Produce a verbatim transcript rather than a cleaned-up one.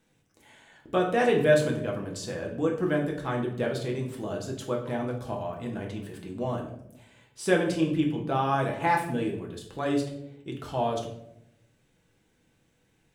But that investment, the government said, would prevent the kind of devastating floods that swept down the Kaw in nineteen fifty-one. Seventeen people died, a half million were displaced. It caused